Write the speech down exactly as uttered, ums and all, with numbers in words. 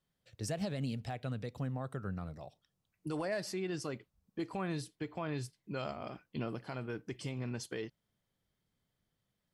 Does that have any impact on the Bitcoin market or none at all? The way I see it is like Bitcoin is Bitcoin is the, you know, the kind of the, the king in the space.